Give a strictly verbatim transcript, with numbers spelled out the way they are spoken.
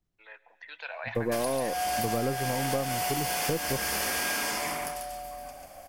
الكمبيوتر او اي حاجه. ببقى اه ببقى لازم اقوم بقى من كل الستات.